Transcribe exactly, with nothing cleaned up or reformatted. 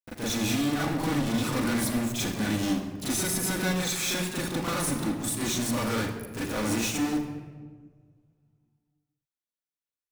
kteří žijí na úkor jiných organismů, včetně lidí. Ti se sice téměř všech těchto parazitů úspěšně zbavili, teď ale zjišťují,